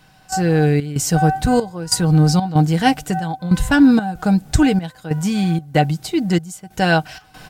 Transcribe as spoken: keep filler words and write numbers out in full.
Et ce retour sur nos ondes en direct dans Ondes Femmes, comme tous les mercredis d'habitude de dix-sept heures